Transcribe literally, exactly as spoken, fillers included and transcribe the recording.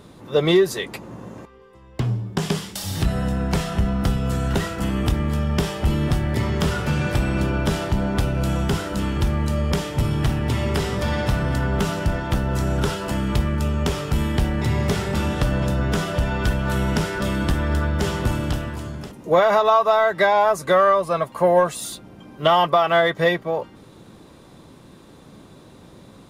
the music. Well, hello there, guys, girls, and of course, non-binary people.